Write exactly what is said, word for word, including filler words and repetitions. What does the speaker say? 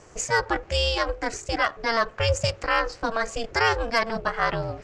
seperti yang tersirat dalam prinsip transformasi Terengganu Baharu.